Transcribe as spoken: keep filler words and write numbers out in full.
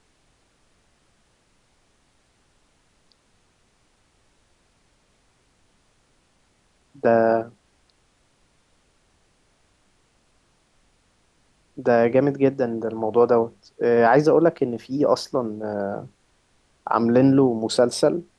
ده ده جامد جدا، ده الموضوع دوت. آه، عايز اقولك ان في اصلا آه، عاملين له مسلسل.